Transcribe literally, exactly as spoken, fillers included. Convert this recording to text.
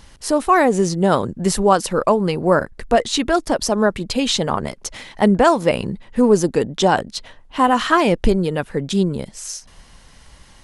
So far as is known, this was her only work, but she built up some reputation on it, and Belvane, who was a good judge, had a high opinion of her genius.